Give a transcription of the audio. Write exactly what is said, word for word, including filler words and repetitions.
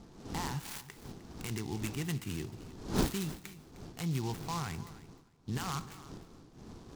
Ask, and it will be given to you. Seek, and you will find. Knock,